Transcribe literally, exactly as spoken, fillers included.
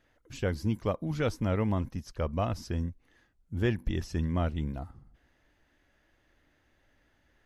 však vznikla úžasná romantická báseň Veľpieseň Marina.